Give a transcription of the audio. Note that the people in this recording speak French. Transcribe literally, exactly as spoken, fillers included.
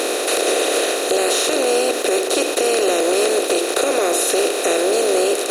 La chenille peut quitter la mine et commencer à miner